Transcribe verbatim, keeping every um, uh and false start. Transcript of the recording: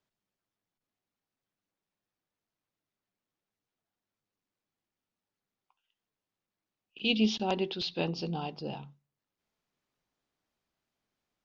He decided to spend the night there.